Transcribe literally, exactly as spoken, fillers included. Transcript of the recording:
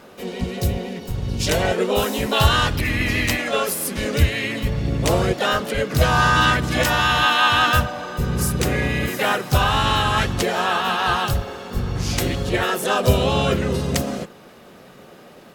Червоні маки розцвіли, ой там три браття з Прикарпаття, життя за волю